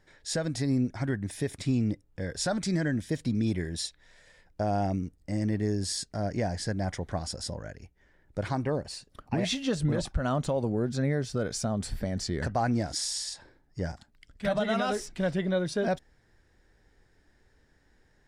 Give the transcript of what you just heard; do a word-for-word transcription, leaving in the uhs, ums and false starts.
seventeen fifteen, er, seventeen fifty meters. Um, and it is, uh, yeah, I said natural process already. But Honduras. We I, should just well, mispronounce all the words in here so that it sounds fancier. Cabañas. Yeah. Can I take another, can I take another sip?